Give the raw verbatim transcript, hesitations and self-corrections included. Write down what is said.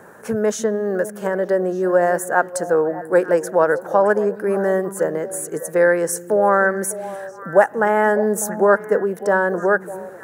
Commission with Canada and the U S up to the Great Lakes Water Quality Agreements and its, its various forms, wetlands work that we've done, work